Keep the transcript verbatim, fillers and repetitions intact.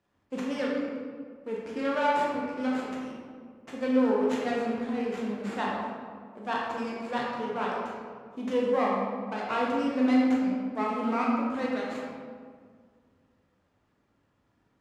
The period, with puerile curiosity, to the law which does impose on himself, if that be exactly right, he did wrong by idly lamenting while he marked the progress